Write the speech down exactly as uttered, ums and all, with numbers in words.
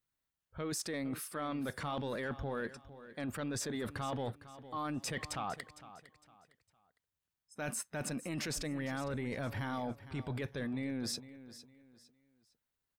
posting from the Kabul airport and from the city of Kabul on TikTok. So that's that's an interesting reality of how people get their news.